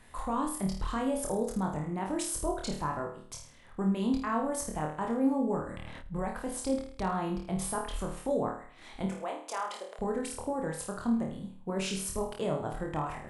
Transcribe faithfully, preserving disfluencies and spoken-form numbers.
Cross and pious old mother never spoke to Favourite, remained hours without uttering a word, breakfasted, dined, and supped for four, and went down to the porter's quarters for company, where she spoke ill of her daughter.